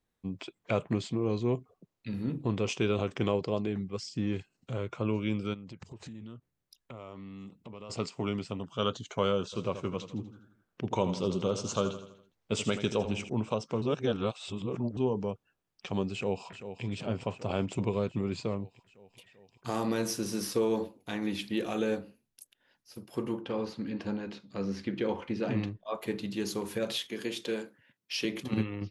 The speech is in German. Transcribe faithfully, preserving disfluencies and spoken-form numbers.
und Erdnüssen oder so. Mhm. Und da steht dann halt genau dran, eben, was die äh, Kalorien sind, die Proteine. Ähm, aber da ist halt das Problem, ist dann noch relativ teuer ist so dafür, was du bekommst. Also da ist es halt, es schmeckt jetzt auch nicht unfassbar sehr geil, das ist halt nur so, aber kann man sich auch eigentlich einfach daheim zubereiten, würde ich sagen. Ah, meinst du, es ist so eigentlich wie alle so Produkte aus dem Internet? Also es gibt ja auch diese eine Mm, Marke, die dir so Fertiggerichte schickt mit mm,